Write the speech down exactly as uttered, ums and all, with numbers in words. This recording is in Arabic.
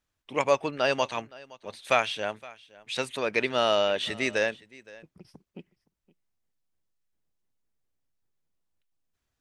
تروح بقى كل من اي مطعم وما تدفعش يا عم. مش لازم تبقى جريمة شديدة يعني.